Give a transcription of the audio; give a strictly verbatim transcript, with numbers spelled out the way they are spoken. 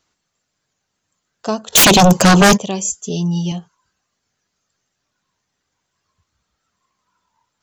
Как черенковать растения.